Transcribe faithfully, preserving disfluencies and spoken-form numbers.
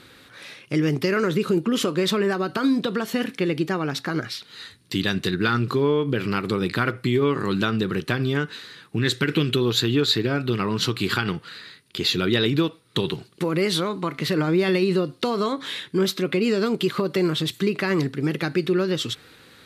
El ventero nos dijo incluso que eso le daba tanto placer que le quitaba las canas. Tirante el Blanco, Bernardo de Carpio, Roldán de Bretaña... Un experto en todos ellos era don Alonso Quijano, que se lo había leído todo. Por eso, porque se lo había leído todo, nuestro querido Don Quijote nos explica en el primer capítulo de sus